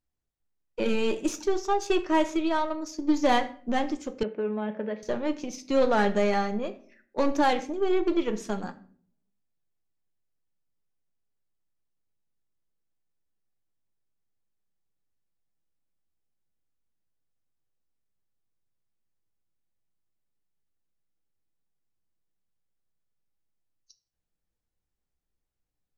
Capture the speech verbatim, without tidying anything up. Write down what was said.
Eee, istiyorsan şey Kayseri yağlaması güzel. Ben de çok yapıyorum arkadaşlarım. Hep istiyorlar da yani. Onun tarifini verebilirim sana.